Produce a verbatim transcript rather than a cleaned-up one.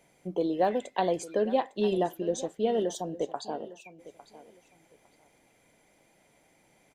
ligados a la historia y la filosofía de los antepasados.